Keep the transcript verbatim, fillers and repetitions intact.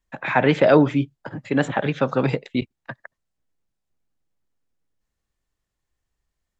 حريفة قوي فيه. في ناس حريفة بغباء فيه.